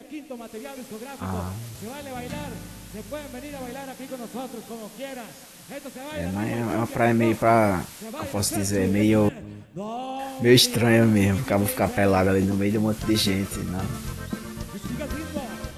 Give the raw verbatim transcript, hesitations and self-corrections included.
Quinto material discográfico. Ah. Se vale bailar, se pueden venir a bailar aqui com nosotros como quieras. Esto se baila. É, mas é uma praia meio pra, eu posso dizer, meio, meio estranha mesmo. Acabo ficar pelado ali no meio de um monte de gente, né?